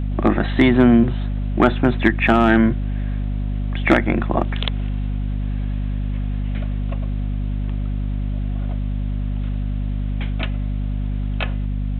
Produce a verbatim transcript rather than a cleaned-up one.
of a Seasons Westminster Chime striking clock.